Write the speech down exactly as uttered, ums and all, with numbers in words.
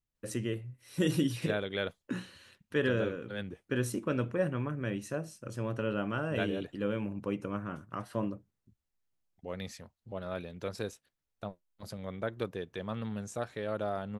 Así que, Claro, claro, pero, totalmente. pero sí, cuando puedas nomás me avisas, hacemos otra llamada Dale, y, dale. y lo vemos un poquito más a, a fondo. Buenísimo. Bueno, dale. Entonces, estamos en contacto. Te, te mando un mensaje ahora en